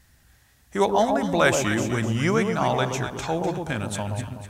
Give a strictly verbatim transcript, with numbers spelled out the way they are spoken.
He will only bless you when you acknowledge your total dependence on Him.